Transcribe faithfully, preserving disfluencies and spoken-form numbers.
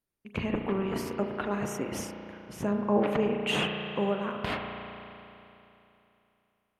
categories of classes, some of which overlap.